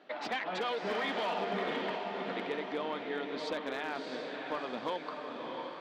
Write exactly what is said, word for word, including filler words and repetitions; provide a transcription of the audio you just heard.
Tacto three ball. Going to get it going here in the second half in front of the home